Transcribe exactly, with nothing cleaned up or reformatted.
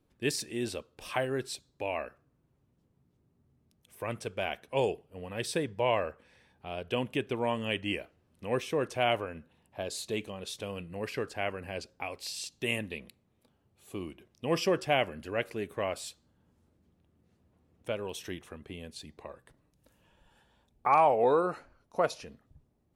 This is a Pirates bar. Front to back. Oh, and when I say bar, uh, don't get the wrong idea. North Shore Tavern has steak on a stone. North Shore Tavern has outstanding food. North Shore Tavern, directly across Federal Street from P N C Park. Our question.